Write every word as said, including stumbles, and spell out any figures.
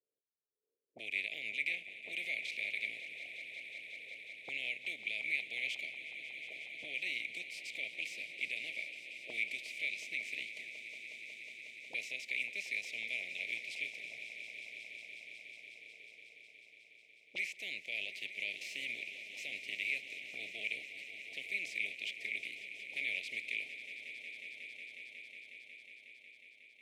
Både i det andliga och det världsliga regementet. Hon har dubbla medborgarskap. Både i Guds skapelse i denna värld och i Guds frälsningsrike. Dessa ska inte ses som varandra uteslutande. Listan på alla typer av simul, samtidigheter och både och som finns i luthersk teologi kan göras mycket lång.